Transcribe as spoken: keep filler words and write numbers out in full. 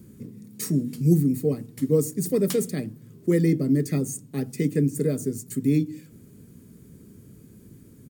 to moving forward, because it's for the first time where labor matters are taken serious as today.